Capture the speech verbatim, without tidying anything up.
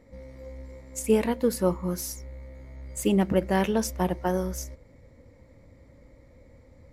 Cierra tus ojos sin apretar los párpados.